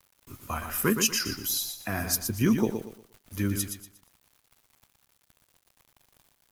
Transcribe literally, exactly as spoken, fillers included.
by French troops as the bugle duty.